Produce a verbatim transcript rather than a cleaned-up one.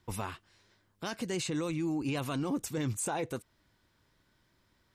טובה. רק כדי שלא יהיו אי הבנות ואמצא את...